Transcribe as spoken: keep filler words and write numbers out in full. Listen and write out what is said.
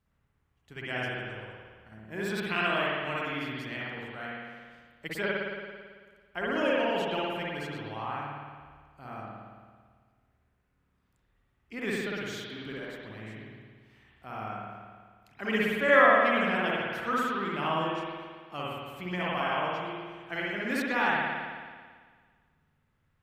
to the guys at the door. Right? And this is kind of like one of these examples, right? Except I really almost don't think this is a lie. Um, it is such a stupid explanation. Uh, I mean, if Pharaoh even had like a cursory knowledge of female biology, I mean, I mean this guy,